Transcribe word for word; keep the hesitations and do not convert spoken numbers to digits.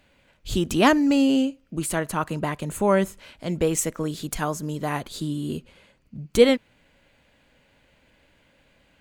He D M'd me, we started talking back and forth, and basically he tells me that he didn't